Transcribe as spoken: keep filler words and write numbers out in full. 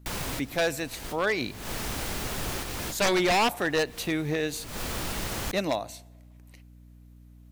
because it's free. So he offered it to his in-laws.